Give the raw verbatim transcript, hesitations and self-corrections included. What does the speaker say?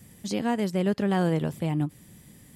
Llega desde el otro lado del océano.